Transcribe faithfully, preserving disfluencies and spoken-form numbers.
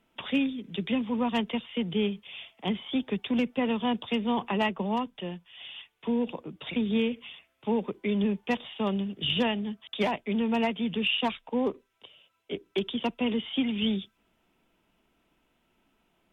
prie de bien vouloir intercéder, ainsi que tous les pèlerins présents à la grotte, pour prier pour une personne jeune qui a une maladie de Charcot et, et qui s'appelle Sylvie.